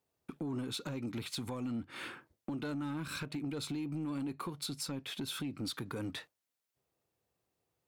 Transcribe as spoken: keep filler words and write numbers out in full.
ohne es eigentlich zu wollen, und danach hatte ihm das Leben nur eine kurze Zeit des Friedens gegönnt.